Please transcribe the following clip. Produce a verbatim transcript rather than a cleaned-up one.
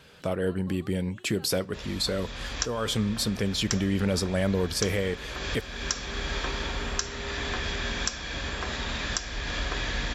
without Airbnb being too upset with you. So there are some some things you can do even as a landlord to say, hey, if